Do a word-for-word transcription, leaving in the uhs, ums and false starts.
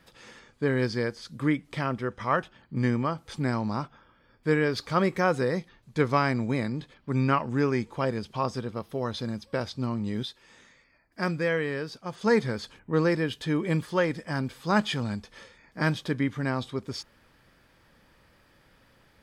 There is its Greek counterpart, pneuma, pneuma. There is kamikaze, divine wind, but not really quite as positive a force in its best-known use. And there is afflatus, related to inflate and flatulent, and to be pronounced with the